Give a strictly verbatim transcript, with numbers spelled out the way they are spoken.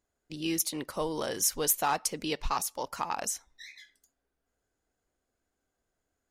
used in colas was thought to be a possible cause.